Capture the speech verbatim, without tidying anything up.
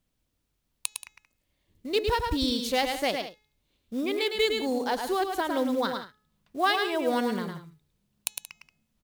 Nipa pii kyerɛ sɛ nwene bi gu asuotano mu a wɔnwe wɔn nam.